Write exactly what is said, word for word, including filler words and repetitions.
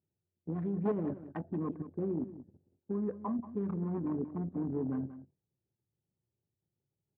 La rivière Achimotloquen coule entièrement dans le canton d'Aubin.